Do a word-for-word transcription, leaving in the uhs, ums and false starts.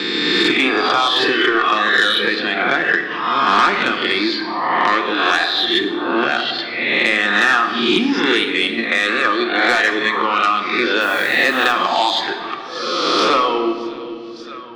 being the top center of aerospace manufacturing. My companies are the last two left. And now he's leaving, and you know, we've got everything going on. He's uh, heading out to Austin. So